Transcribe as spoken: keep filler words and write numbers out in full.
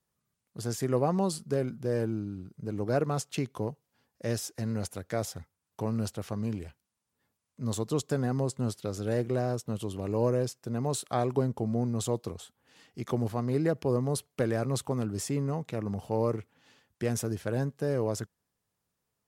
O sea, si lo vamos del, del, del lugar más chico, es en nuestra casa, con nuestra familia. Nosotros tenemos nuestras reglas, nuestros valores, tenemos algo en común nosotros. Y como familia podemos pelearnos con el vecino que a lo mejor piensa diferente o hace